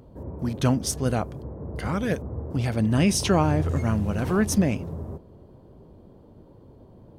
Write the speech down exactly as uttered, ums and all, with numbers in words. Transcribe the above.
We don't split up. Got it. We have a nice drive around whatever it's made.